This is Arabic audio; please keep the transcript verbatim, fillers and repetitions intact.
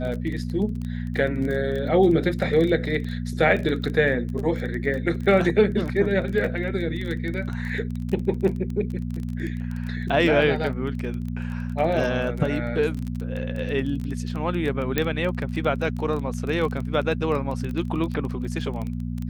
بي اس اتنين كان اول ما تفتح يقول لك ايه استعد للقتال بروح الرجال يقعد يعمل كده، يقعد يعمل حاجات غريبه كده. ايوه لا لا ايوه كان لا بيقول كده. اه آه طيب انا آه، البلاي ستيشن واحد واليابانيه، وكان في بعدها الكره المصريه، وكان في بعدها الدوري المصري، دول كلهم كانوا في بلاي ستيشن واحد.